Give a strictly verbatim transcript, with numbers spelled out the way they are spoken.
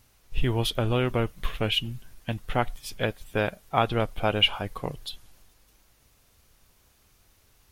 He was a lawyer by profession, and practiced at the Andhra Pradesh High Court.